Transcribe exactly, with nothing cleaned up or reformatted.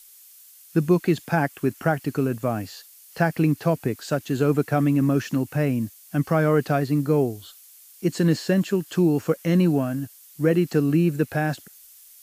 The book is packed with practical advice, tackling topics such as overcoming emotional pain and prioritizing goals. It's an essential tool for anyone ready to leave the past